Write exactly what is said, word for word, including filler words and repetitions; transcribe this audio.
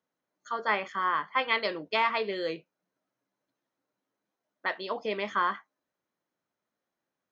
เข้าใจค่ะ ถ้าอย่างงั้นเดี๋ยวหนูแก้ให้เลย แบบนี้โอเคไหมคะ?